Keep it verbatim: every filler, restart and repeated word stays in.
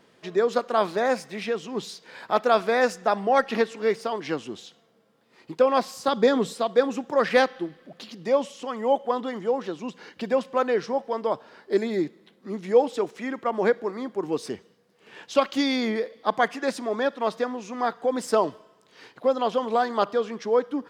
de Deus através de Jesus, através da morte e ressurreição de Jesus. Então nós sabemos, sabemos o projeto, o que Deus sonhou quando enviou Jesus, o que Deus planejou quando Ele enviou o seu Filho para morrer por mim e por você. Só que, a partir desse momento, nós temos uma comissão. E quando nós vamos lá em Mateus vinte e oito,